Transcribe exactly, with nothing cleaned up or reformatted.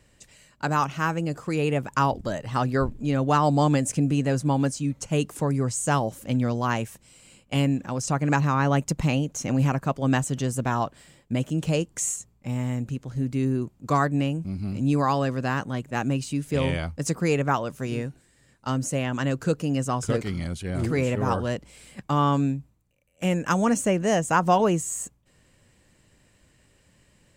about having a creative outlet, how your, you know, wow moments can be those moments you take for yourself in your life. And I was talking about how I like to paint, and we had a couple of messages about making cakes and people who do gardening, mm-hmm. and you were all over that. Like, that makes you feel yeah. it's a creative outlet for you. Um, Sam, I know cooking is also cooking a is, yeah, creative sure. outlet. Um, and I want to say this, I've always...